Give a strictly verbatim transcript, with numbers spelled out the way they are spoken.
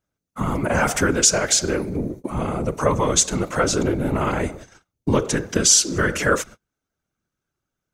Um, after this accident, uh, the provost and the president and I looked at this very carefully.